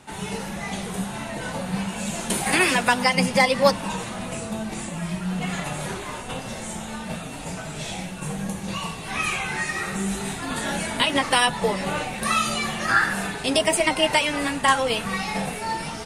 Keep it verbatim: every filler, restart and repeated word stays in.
Hmm, nabangga na si Jollibot. Ay, natapon. Hindi kasi nakita yung ng tao eh.